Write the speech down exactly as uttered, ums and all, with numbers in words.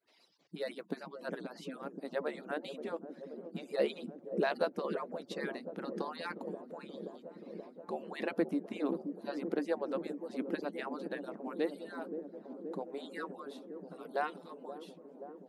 y ahí empezamos la relación. Ella me dio un anillo y de ahí, la verdad, todo era muy chévere, pero todo era como muy, como muy repetitivo. O sea, siempre hacíamos lo mismo, siempre salíamos en la arboleda, comíamos, hablábamos,